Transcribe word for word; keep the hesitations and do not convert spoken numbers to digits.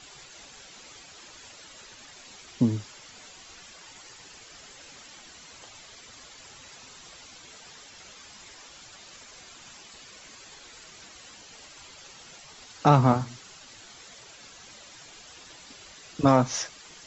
Hum. Aham. Nossa.